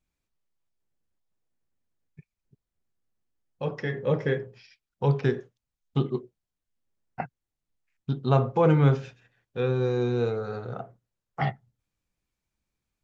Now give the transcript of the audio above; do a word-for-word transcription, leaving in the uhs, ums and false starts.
Ok, ok, ok. L- La bonne meuf. Euh,